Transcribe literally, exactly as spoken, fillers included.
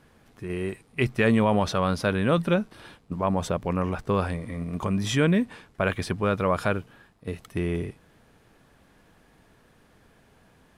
Este, este año vamos a avanzar en otras, vamos a ponerlas todas en, en condiciones para que se pueda trabajar este